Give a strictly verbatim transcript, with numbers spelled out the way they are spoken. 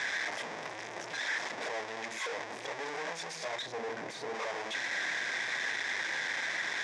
Talvez essas taxas, né, que são claramente